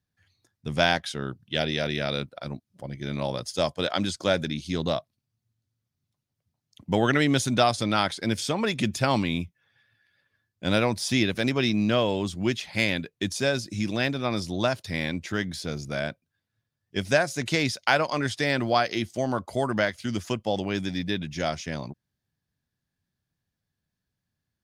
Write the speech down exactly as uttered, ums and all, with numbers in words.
the vax or yada, yada, yada. I don't want to get into all that stuff, but I'm just glad that he healed up. But we're going to be missing Dawson Knox. And if somebody could tell me, and I don't see it, if anybody knows which hand, it says he landed on his left hand. Trigg says that. If that's the case, I don't understand why a former quarterback threw the football the way that he did to Josh Allen.